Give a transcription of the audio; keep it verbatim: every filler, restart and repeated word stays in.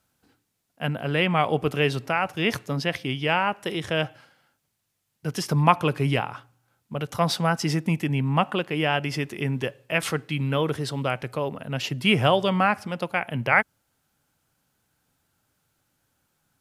en alleen maar op het resultaat richt, dan zeg je ja tegen, dat is de makkelijke ja. Maar de transformatie zit niet in die makkelijke ja, die zit in de effort die nodig is om daar te komen. En als je die helder maakt met elkaar en daar